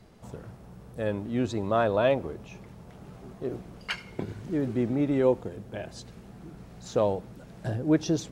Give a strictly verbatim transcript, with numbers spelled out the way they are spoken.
And using my language, it, it would be mediocre at best. So, uh, which is